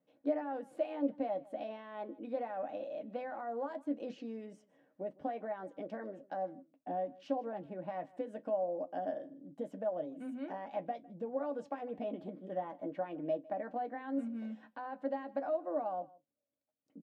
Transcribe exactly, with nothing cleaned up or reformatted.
you know, sand pits, and, you know, there are lots of issues with playgrounds in terms of uh, children who have physical uh, disabilities. Mm-hmm. uh, but the world is finally paying attention to that and trying to make better playgrounds mm-hmm. uh, for that. But overall,